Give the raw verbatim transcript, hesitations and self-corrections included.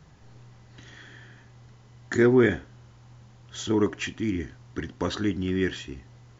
кв сорок четыре предпоследней версии.